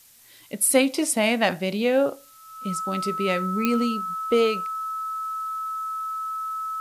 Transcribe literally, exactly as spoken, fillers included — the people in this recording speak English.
It's safe to say that video is going to be a really big